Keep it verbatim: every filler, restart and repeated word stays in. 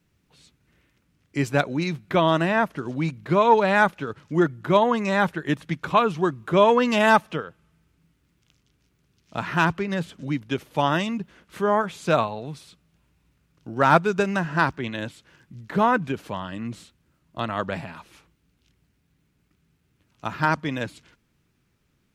is that we've gone after. We go after. We're going after. It's because we're going after a happiness we've defined for ourselves rather than the happiness God defines on our behalf. A happiness